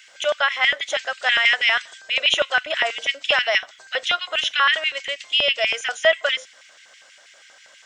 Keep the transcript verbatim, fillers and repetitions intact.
बच्चों का health checkup कराया गया। बेबी शो का भी आयोजन किया गया। बच्चों को पुरस्कार भी वितरित किए गए। इस अवसर पर